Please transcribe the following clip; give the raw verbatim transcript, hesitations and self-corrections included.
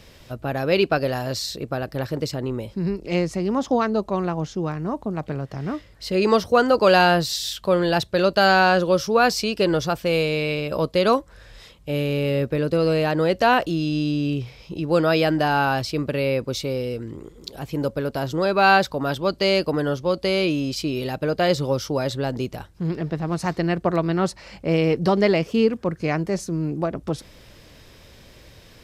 para ver y para que las y para que la gente se anime. Uh-huh. Eh, seguimos jugando con la Gosúa, ¿no? Con la pelota, ¿no? Seguimos jugando con las con las pelotas Gosúa, sí, que nos hace Otero, eh, peloteo de Anoeta, y, y bueno, ahí anda siempre pues eh, haciendo pelotas nuevas, con más bote, con menos bote, y sí, la pelota es Gosúa, es blandita. Uh-huh. Empezamos a tener por lo menos eh, dónde elegir, porque antes, bueno, pues